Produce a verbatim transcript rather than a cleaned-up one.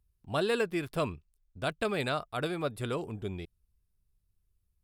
మల్లెల తీర్థం దట్టమైన అడవి మధ్యలో ఉంటుంది.